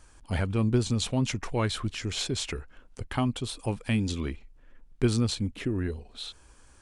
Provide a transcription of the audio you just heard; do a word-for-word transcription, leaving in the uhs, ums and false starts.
I have done business once or twice with your sister, the Countess of Ainsley. Business in curios.